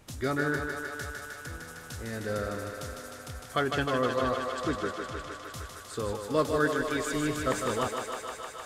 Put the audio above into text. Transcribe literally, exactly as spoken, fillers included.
Gunner, and uh, probably ten dollars off Squidward. So love Origin P C, that's the lot.